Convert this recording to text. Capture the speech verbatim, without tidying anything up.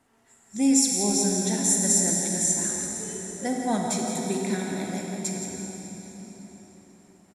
This wasn't just the Central South. They wanted to become elected.